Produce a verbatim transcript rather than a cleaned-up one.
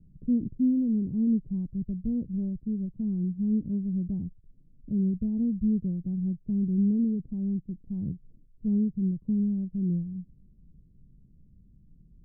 Canteen in an army cap with a bullet hole through the crown hung over her desk, and a battered bugle that had sounded many a triumphant charge swung from the corner of her mirror.